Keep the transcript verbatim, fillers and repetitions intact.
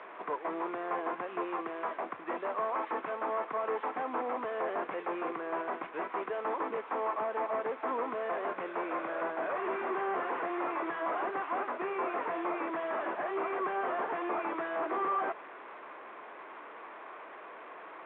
با اونه حلیمه دل عاشق ما کارش تمومه حلیمه رسیدن اون به تو آره آرزومه حلیمه حلیمه حلیمه انا حبی حلیمه حلیمه حلیمه